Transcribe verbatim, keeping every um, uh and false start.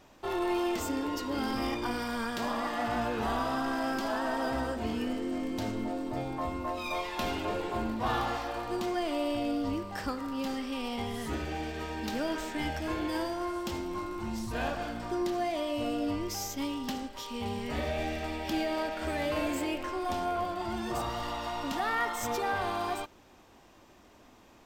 Reasons why I love you, the way you comb your hair, your freckled nose, the way you say you care, your crazy clothes, that's just